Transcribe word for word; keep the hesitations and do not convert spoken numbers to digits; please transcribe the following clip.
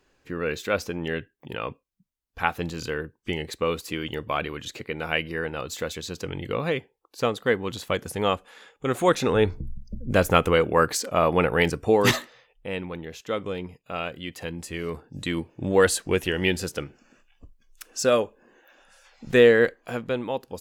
If you're really stressed and you're, you know, pathogens are being exposed to you, and your body would just kick into high gear, and that would stress your system, and you go, hey, sounds great, we'll just fight this thing off. But unfortunately, that's not the way it works. Uh, when it rains, it pours, and when you're struggling, uh, you tend to do worse with your immune system. So there have been multiple